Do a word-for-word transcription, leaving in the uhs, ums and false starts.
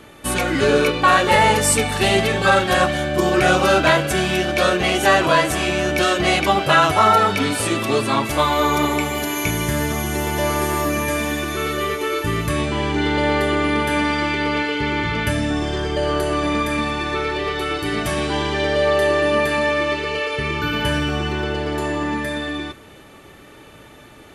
Le palais sucré du bonheur, pour le rebâtir, donnez à loisir, donnez bons parents du sucre aux enfants.